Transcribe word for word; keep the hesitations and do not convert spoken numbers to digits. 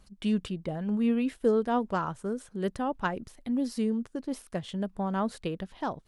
Duty done, we refilled our glasses, lit our pipes, and resumed the discussion upon our state of health.